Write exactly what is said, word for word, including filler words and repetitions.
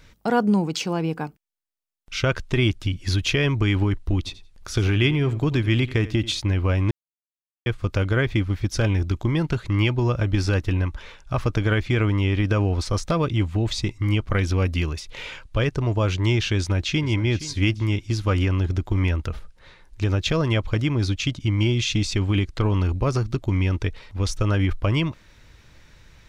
родного человека. Шаг третий. Изучаем боевой путь. К сожалению, в годы Великой Отечественной войны фотографий в официальных документах не было обязательным, а фотографирование рядового состава и вовсе не производилось. Поэтому важнейшее значение имеют сведения из военных документов. Для начала необходимо изучить имеющиеся в электронных базах документы, восстановив по ним